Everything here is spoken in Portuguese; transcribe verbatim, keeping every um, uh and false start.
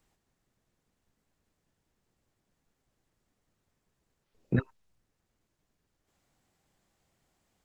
Não.